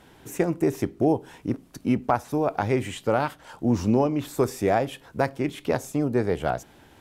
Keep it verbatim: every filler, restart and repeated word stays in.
Se antecipou e, e passou a registrar os nomes sociais daqueles que assim o desejassem.